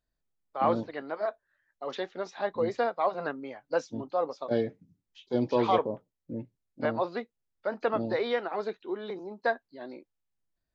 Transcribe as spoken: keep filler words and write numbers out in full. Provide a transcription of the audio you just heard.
فعاوز مم. اتجنبها، او شايف في نفسي حاجه مم. كويسه فعاوز انميها، بس مم. بمنتهى البساطه. ايوه مش فهمت مش قصدك. حرب. اه مم. فاهم مم. قصدي؟ فانت مم. مبدئيا عاوزك تقول لي ان انت يعني